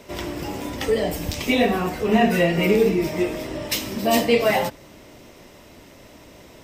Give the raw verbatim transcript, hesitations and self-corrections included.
இல்ல நான் சொன்ன டெலிவரி இருக்கு பர்த்டே பாயா